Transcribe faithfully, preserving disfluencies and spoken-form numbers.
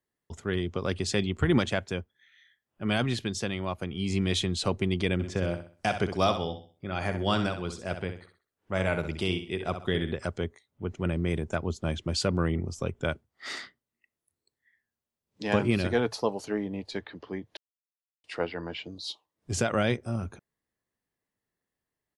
three, but like I said, you pretty much have to. I mean, I've just been sending him off on easy missions, hoping to get him to epic level. You know, I had one that was epic right out of the gate. It upgraded to epic with when I made it. That was nice. My submarine was like that. Yeah, but, you know, to get it to level three, you need to complete treasure missions. Is that right? Oh, God.